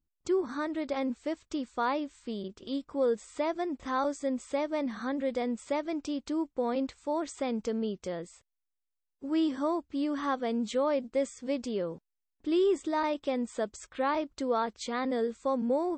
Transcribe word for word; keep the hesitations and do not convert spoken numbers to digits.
two hundred fifty-five feet equals seven thousand seven hundred seventy-two point four centimeters. We hope you have enjoyed this video. Please like and subscribe to our channel for more